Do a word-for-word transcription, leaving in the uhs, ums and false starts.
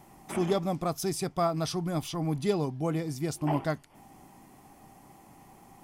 В судебном процессе по нашумевшему делу, более известному как